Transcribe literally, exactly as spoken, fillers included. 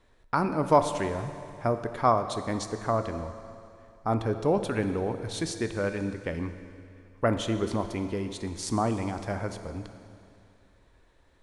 Anne of Austria held the cards against the cardinal, and her daughter-in-law assisted her in the game when she was not engaged in smiling at her husband.